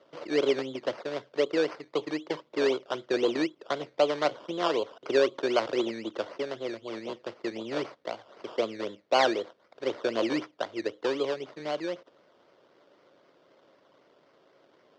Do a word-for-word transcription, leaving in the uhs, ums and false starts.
y reivindicaciones propias de ciertos grupos que ante la élite han estado marginados. Creo que las reivindicaciones de los movimientos feministas, socioambientales, regionalistas y de pueblos originarios